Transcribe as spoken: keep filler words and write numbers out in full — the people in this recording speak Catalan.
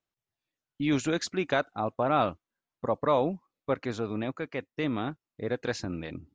I us ho he explicat alt per alt, però prou perquè us adoneu que aquest tema era transcendent.